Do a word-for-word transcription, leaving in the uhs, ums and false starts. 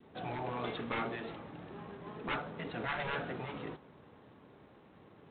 to move on to about this. But it's a very hard technique.